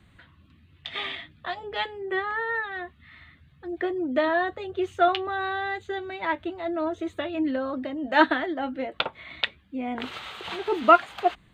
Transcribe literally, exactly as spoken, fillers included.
Ang ganda. Ang ganda. Thank you so much sa may aking ano, sister-in-law. Ganda. Love it. Yan. Naka-box pa.